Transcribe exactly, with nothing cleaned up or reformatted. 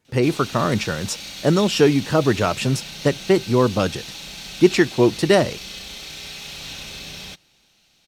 Pay for car insurance, and they'll show you coverage options that fit your budget. Get your quote today